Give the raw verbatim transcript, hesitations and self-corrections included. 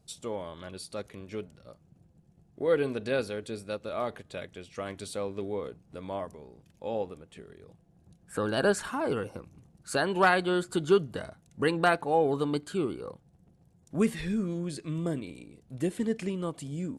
storm and is stuck in Judda. Word in the desert is that the architect is trying to sell the wood, the marble, all the material. So let us hire him. Send riders to Judda. Bring back all the material. With whose money? Definitely not you.